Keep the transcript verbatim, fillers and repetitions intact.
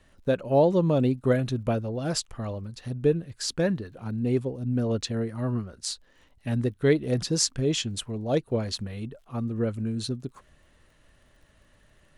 that all the money granted by the last Parliament had been expended on naval and military armaments, and that great anticipations were likewise made on the revenues of the crown.